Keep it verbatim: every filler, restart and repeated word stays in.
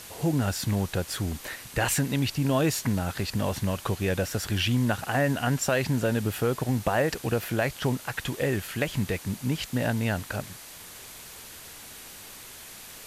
Hungersnot dazu. Das sind nämlich die neuesten Nachrichten aus Nordkorea, dass das Regime nach allen Anzeichen seine Bevölkerung bald oder vielleicht schon aktuell flächendeckend nicht mehr ernähren kann.